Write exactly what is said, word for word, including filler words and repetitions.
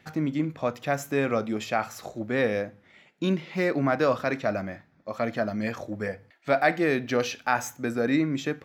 وقتی میگیم پادکست رادیو شخص خوبه، این ه اومده آخر کلمه، آخر کلمه خوبه، و اگه جاش است بذاری میشه